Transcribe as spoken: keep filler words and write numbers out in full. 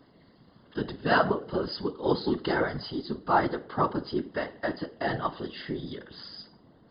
The developers would also guarantee to buy the property back at the end of the three years.